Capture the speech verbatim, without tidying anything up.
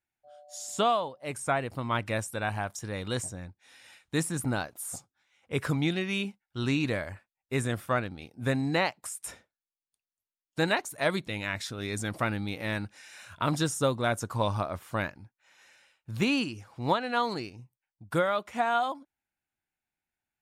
So excited for my guest that I have today. Listen, this is nuts. A community leader is in front of me. The next, the next everything actually is in front of me. And I'm just so glad to call her a friend. The one and only Girl Kel.